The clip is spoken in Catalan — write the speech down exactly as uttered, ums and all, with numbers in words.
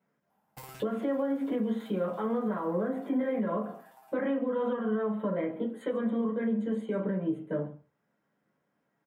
La seva distribució en les aules tindrà lloc per rigorós ordre alfabètic segons l'organització prevista.